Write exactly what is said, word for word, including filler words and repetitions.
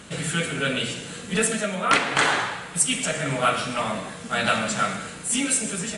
geführt wird oder nicht. Wie das mit der Moral ist. Es gibt da keine moralischen Normen, meine Damen und Herren. Sie müssen für sich